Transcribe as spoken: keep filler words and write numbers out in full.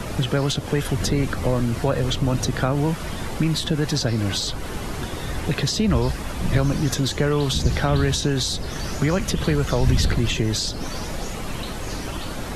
as well as a playful take on what else Monte Carlo means to the designers. The casino, Helmut Newton's girls, the car races, we like to play with all these cliches.